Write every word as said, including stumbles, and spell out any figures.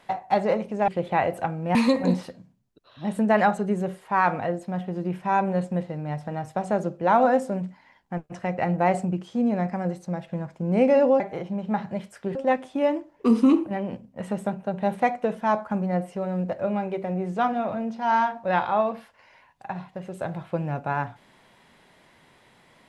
Also ehrlich gesagt, ja, als am Meer. Und es sind dann auch so diese Farben, also zum Beispiel so die Farben des Mittelmeers. Wenn das Wasser so blau ist und man trägt einen weißen Bikini und dann kann man sich zum Beispiel noch die Nägel rot. Ich, mich macht nichts glücklich lackieren. Mhm. Und dann ist das noch so eine perfekte Farbkombination und irgendwann geht dann die Sonne unter oder auf. Ach, das ist einfach wunderbar.